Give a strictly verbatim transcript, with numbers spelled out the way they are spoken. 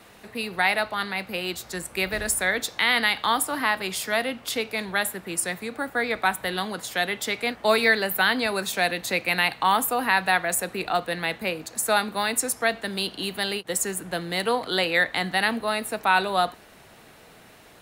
right up on my page. Just give it a search. And I also have a shredded chicken recipe, so if you prefer your pastelón with shredded chicken or your lasagna with shredded chicken, I also have that recipe up in my page. So I'm going to spread the meat evenly. This is the middle layer, and then I'm going to follow up